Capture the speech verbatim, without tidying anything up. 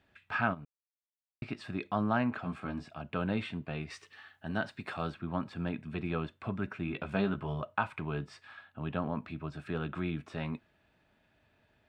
pounds. Tickets for the online conference are donation based, and that's because we want to make the videos publicly available afterwards, and we don't want people to feel aggrieved saying,